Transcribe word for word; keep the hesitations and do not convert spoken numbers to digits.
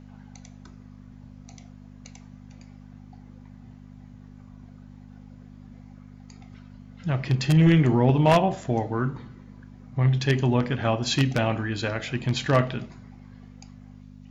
Now, continuing to roll the model forward, I'm going to take a look at how the seat boundary is actually constructed.